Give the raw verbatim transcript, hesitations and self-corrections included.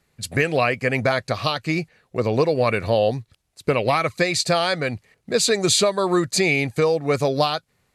it's been like getting back to hockey with a little one at home. It's been a lot of FaceTime and missing the summer routine filled with a lot